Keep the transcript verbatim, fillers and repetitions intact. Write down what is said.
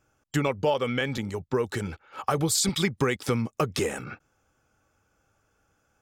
Do not bother mending your broken. I will simply break them again.